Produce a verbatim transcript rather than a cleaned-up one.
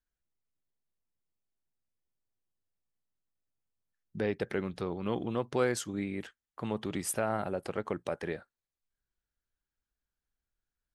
Ve y te pregunto, ¿uno, uno puede subir como turista a la Torre Colpatria?